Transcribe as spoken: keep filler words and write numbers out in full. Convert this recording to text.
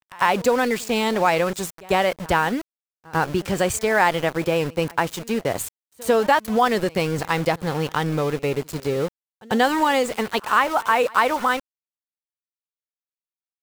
I don't understand why I don't just get it done uh, because I stare at it every day and think I should do this. So that's one of the things I'm definitely unmotivated to do. Another one is, and like I, I, I don't mind